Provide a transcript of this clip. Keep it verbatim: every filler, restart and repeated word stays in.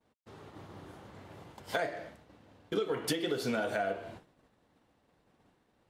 Hey, you look ridiculous in that hat.